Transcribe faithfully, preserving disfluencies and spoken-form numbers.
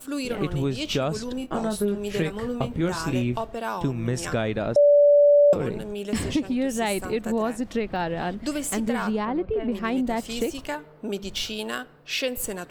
It was just another trick up your sleeve to misguide us. You're right, it was a trick, Aryan. And the reality behind that trick?